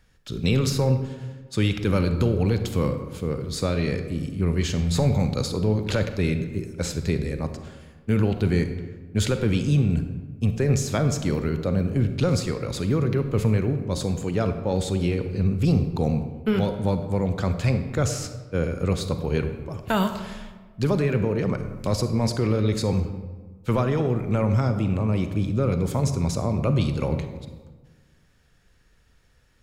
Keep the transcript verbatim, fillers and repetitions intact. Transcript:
Nilsson så gick det väldigt dåligt för, för Sverige i Eurovision Song Contest, och då kläckte S V T idén att nu låter vi, nu släpper vi in inte en svensk jury utan en utländsk jury, alltså jurygrupper från Europa som får hjälpa oss och ge en vink om mm. vad, vad, vad de kan tänkas eh, rösta på i Europa. Ja. Det var det det började med. Alltså att man skulle liksom, för varje år när de här vinnarna gick vidare, då fanns det en massa andra bidrag